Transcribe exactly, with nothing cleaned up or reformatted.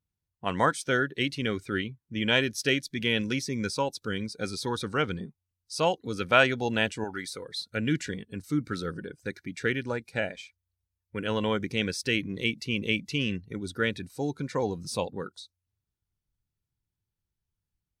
On March third, eighteen oh three, the United States began leasing the salt springs as a source of revenue. Salt was a valuable natural resource, a nutrient and food preservative that could be traded like cash. When Illinois became a state in eighteen eighteen, it was granted full control of the salt works.